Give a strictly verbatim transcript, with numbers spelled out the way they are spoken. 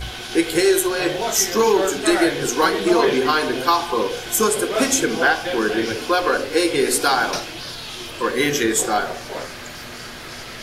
It Kaezue strove to dig in his right heel behind Akafo so as to pitch him backward in a clever Ege style, or A J style.